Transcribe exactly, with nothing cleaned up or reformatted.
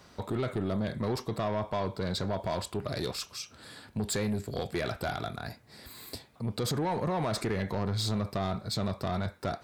Kyllä, kyllä. Me, me uskotaan vapauteen, se vapaus tulee joskus, mutta se ei nyt ole vielä täällä näin. Mutta tuossa ruomaiskirjeen kohdassa sanotaan, sanotaan, että